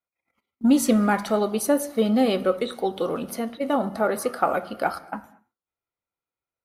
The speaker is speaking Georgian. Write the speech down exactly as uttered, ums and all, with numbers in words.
მისი მმართველობისას ვენა ევროპის კულტურული ცენტრი და უმთავრესი ქალაქი გახდა.